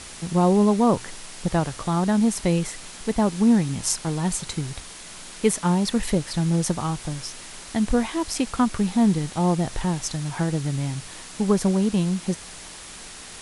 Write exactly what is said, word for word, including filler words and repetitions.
Raoul awoke, without a cloud on his face, without weariness or lassitude. His eyes were fixed on those of Athos, and perhaps he comprehended all that passed in the heart of the man who was awaiting his